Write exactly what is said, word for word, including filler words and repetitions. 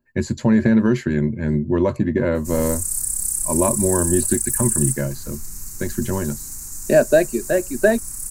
it's the twentieth anniversary, and, and we're lucky to have uh, a lot more music to come from you guys. So thanks for joining us. Yeah, thank you. Thank you. Thank you.